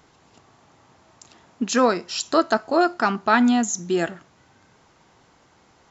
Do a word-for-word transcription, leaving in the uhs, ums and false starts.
джой что такое компания сбер